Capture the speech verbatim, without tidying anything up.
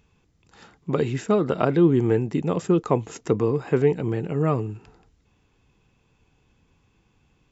but he felt the other women did not feel comfortable having A man around